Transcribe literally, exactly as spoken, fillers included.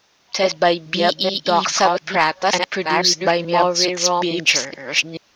Tested by B E E South Pratas and produced by Maurice Bilger.